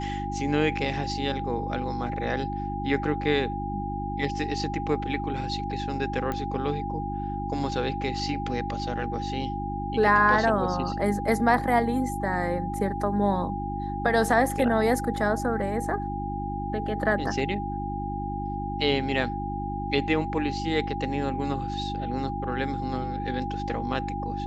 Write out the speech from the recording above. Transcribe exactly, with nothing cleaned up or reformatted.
sino de que es así algo, algo más real. Yo creo que este, ese tipo de películas así que son de terror psicológico, como sabes que sí puede pasar algo así. Y claro, que te pase algo así, es, es más realista en cierto modo. Pero ¿sabes que claro. no había escuchado sobre esa? ¿De qué trata? ¿En serio? Eh, mira, es de un policía que ha tenido algunos, algunos problemas, unos eventos traumáticos